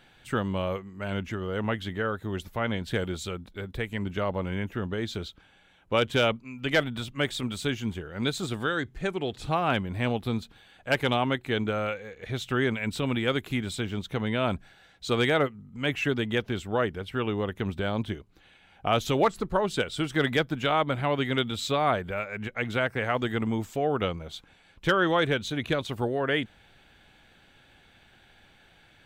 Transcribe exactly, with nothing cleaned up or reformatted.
interim uh, manager there, Mike Zagaric, who was the finance head, is uh, taking the job on an interim basis. But uh, they got to just make some decisions here. And this is a very pivotal time in Hamilton's economic and uh, history and, and so many other key decisions coming on. So they got to make sure they get this right. That's really what it comes down to. Uh, so what's the process? Who's going to get the job, and how are they going to decide uh, exactly how they're going to move forward on this? Terry Whitehead, City Councilor for Ward eight.